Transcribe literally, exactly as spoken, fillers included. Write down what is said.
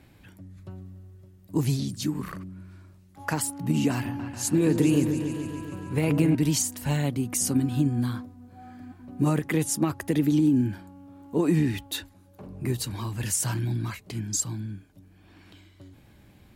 Och videor, kastbyar, snödrev, vägen bristfärdig som en hinna. Mörkrets makter vill in och ut. Gud som haver Salmon Martinsson.